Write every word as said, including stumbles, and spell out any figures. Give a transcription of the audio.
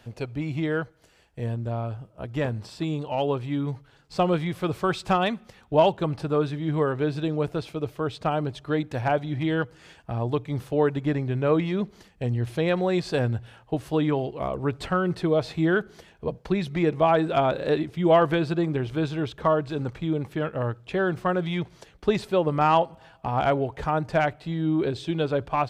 to be here. And uh, again, seeing all of you, some of you for the first time. Welcome to those of you who are visiting with us for the first time. It's great to have you here. Uh, looking forward to getting to know you and your families, and hopefully you'll uh, return to us here. Well, please be advised, uh, if you are visiting, there's visitors cards in the pew in f- or chair in front of you. Please fill them out. Uh, I will contact you as soon as I possibly